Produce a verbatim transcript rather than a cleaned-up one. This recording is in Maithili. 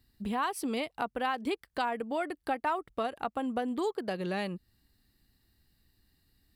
भ्यासमे अपराधिक कार्डबोर्ड कटआउट पर अपन बन्दूक दगलनि।